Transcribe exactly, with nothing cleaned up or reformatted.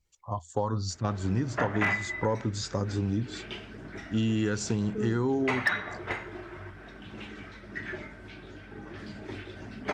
fora os Estados Unidos, talvez os próprios Estados Unidos. E assim, eu